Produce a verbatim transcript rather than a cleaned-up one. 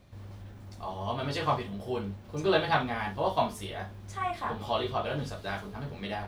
อ๋อมันไม่ใช่ความผิดของคุณคุณก็เลยไม่ทำงานเพราะว่าคอมเสียใช่ค่ะผมขอรีพอร์ตไปแล้วหนึ่งสัปดาห์คุณทำให้ผมไม่ได้